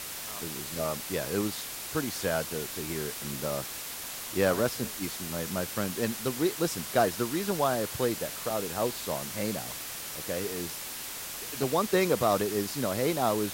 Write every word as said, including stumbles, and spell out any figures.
It was, um, yeah, it was pretty sad to, to hear it, and uh, yeah, rest in peace, my my friend. And the re- listen, guys, the reason why I played that Crowded House song, "Hey Now," okay, is the one thing about it is, you know, "Hey Now" is